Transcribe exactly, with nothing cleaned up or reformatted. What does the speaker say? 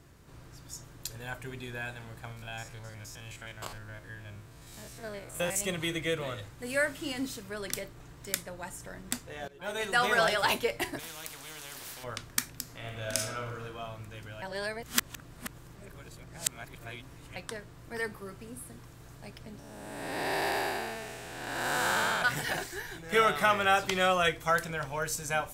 And then after we do that, then we're coming back and we're going to finish writing our third record. And that's really exciting. That's going to be the good one. The Europeans should really get dig the Western. Yeah, they, no, they, They'll they really like it. it. They like it. We were there before. And uh, it went over really well. And they really like it. Like, they're, were there groupies? Like, in people were coming up, you know, like parking their horses out